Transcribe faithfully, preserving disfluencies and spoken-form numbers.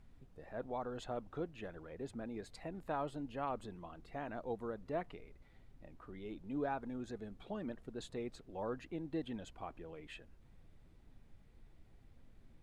The Headwaters Hub could generate as many as ten thousand jobs in Montana over a decade and create new avenues of employment for the state's large indigenous population.